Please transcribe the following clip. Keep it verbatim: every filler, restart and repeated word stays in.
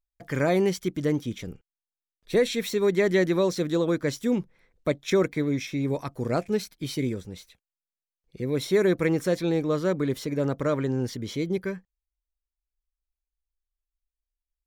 крайности педантичен. Чаще всего дядя одевался в деловой костюм, подчеркивающий его аккуратность и серьезность. Его серые проницательные глаза были всегда направлены на собеседника,